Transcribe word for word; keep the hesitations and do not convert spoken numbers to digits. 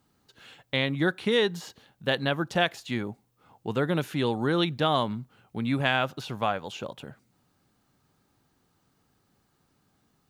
And your kids that never text you, well, they're going to feel really dumb when you have a survival shelter.